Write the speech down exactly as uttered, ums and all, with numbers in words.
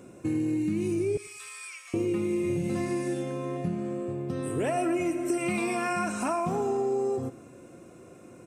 Everything I hope